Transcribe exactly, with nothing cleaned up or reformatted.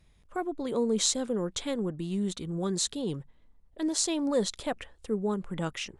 Probably only seven or ten would be used in one scheme, and the same list kept through one production.